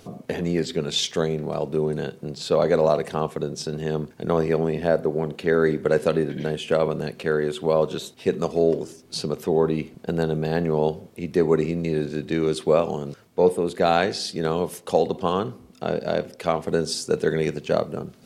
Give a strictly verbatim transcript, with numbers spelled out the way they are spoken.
and he is going to strain while doing it. And so I got a lot of confidence in him. I know he only had the one carry, but I thought he did a nice job on that carry as well, just hitting the hole with some authority. And then Emmanuel, he did what he needed to do as well. And both those guys, you know, if called upon, I, I have confidence that they're going to get the job done.